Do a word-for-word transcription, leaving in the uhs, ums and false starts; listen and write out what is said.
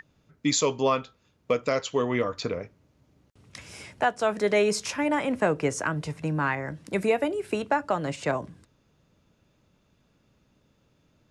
be so blunt, but that's where we are today. That's all for today's China in Focus. I'm Tiffany Meyer. If you have any feedback on the show,